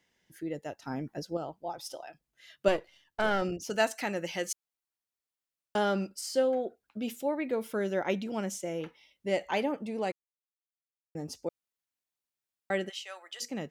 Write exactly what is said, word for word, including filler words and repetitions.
food at that time as well. Well, I still am. But um, so that's kind of the head. Um, so before we go further, I do want to say that I don't do like and then spoil part of the show. We're just going to